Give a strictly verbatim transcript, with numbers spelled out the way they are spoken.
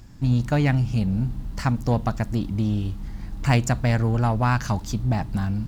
นี้ก็ยังเห็นทำตัวปกติดีใครจะไปรู้เราว่าเขาคิดแบบนั้น